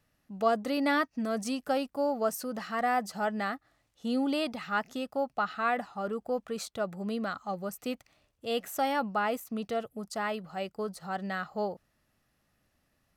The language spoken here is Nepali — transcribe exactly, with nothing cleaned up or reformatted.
बद्रीनाथ नजिकैको वसुधारा झरना हिउँले ढाकिएको पाहाडहरूको पृष्ठभूमिमा अवस्थित एक सय बाइस मिटर उचाइ भएको झरना हो।